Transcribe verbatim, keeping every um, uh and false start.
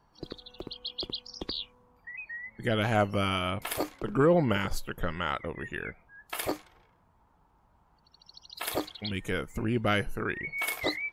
We gotta have uh, the grill master come out over here. We'll make it three by three.